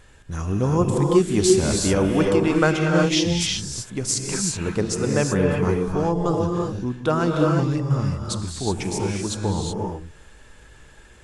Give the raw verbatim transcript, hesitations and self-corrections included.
Now, Lord, forgive you, sir, for your wicked imaginations, for your scandal against the memory of my poor mother, who died in my arms before Josiah was born.